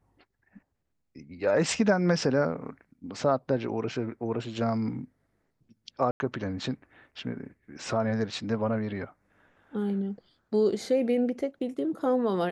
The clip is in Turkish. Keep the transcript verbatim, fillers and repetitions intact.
Ya eskiden mesela saatlerce uğraşı, uğraşacağım arka plan için şimdi saniyeler içinde bana veriyor. Aynen. Bu şey benim bir tek bildiğim Canva var.